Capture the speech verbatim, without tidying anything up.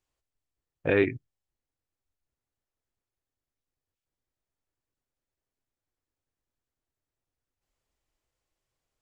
ايوه.